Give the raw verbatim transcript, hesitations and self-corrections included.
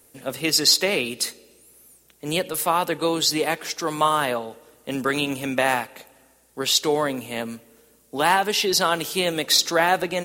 of his estate, and yet the father goes the extra mile in bringing him back, restoring him, lavishes on him extravagant